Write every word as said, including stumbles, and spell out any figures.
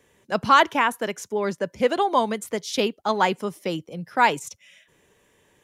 a podcast that explores the pivotal moments that shape a life of faith in Christ.